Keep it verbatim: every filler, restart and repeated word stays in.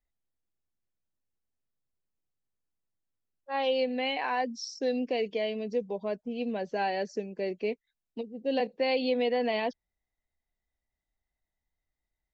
हाय, मैं आज स्विम करके आई। मुझे बहुत ही मजा आया स्विम करके। मुझे तो लगता है ये मेरा नया